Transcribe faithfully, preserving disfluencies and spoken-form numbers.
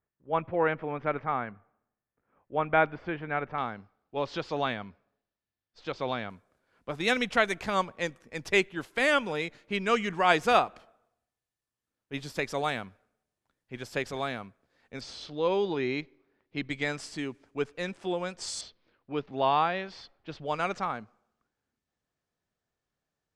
One poor influence at a time. One bad decision at a time. Well, it's just a lamb. It's just a lamb. But if the enemy tried to come and, and take your family, he'd know you'd rise up. But he just takes a lamb. He just takes a lamb. And slowly, he begins to, with influence, with lies, just one at a time.